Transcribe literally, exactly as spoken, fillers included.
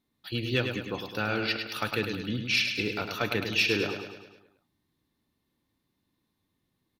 Rivière du Portage, Tracadie Beach et à Tracadie Sheila.